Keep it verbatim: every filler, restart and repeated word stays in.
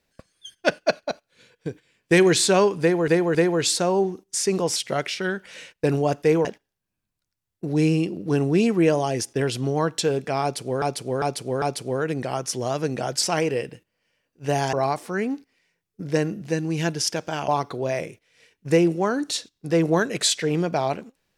They were so they were they were they were so single structure than what they were. We when we realized there's more to God's word, God's word, God's word, God's word, and God's love, and God cited that we're offering, then then we had to step out, walk away. They weren't they weren't extreme about it.